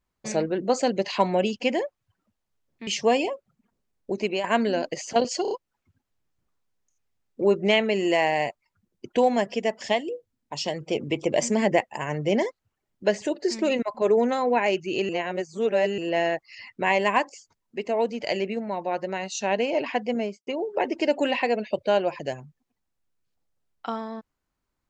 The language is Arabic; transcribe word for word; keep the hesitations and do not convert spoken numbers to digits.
بصل، مم. بالبصل بتحمريه كده مم. شويه، وتبقي عامله الصلصه. وبنعمل آه، تومه كده بخل، عشان ت- بتبقى مم. اسمها دقه عندنا. بس وبتسلقي مم. المكرونه وعادي، اللي عم الذره ال- مع العدس، بتقعدي تقلبيهم مع بعض مع الشعريه لحد ما يستووا، وبعد كده كل حاجه بنحطها لوحدها. اه،